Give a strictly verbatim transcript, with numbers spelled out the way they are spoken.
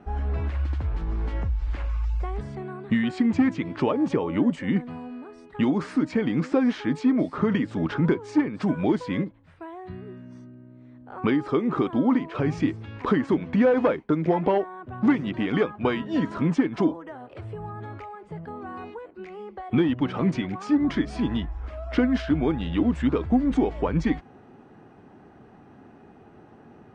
与兴街景转角邮局，由四千零三十积木颗粒组成的建筑模型，每层可独立拆卸，配送 D I Y 灯光包，为你点亮每一层建筑。内部场景精致细腻，真实模拟邮局的工作环境。